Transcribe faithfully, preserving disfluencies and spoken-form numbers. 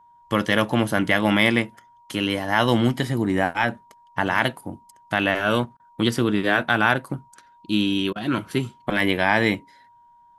Porteros como Santiago Mele, que le ha dado mucha seguridad al arco. O sea, le ha dado mucha seguridad al arco. Y bueno, sí, con la llegada de,